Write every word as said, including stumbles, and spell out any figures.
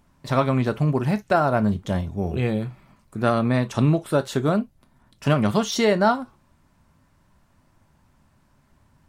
자가격리자 통보를 했다라는 입장이고 예. 그다음에 전 목사 측은 저녁 여섯 시에나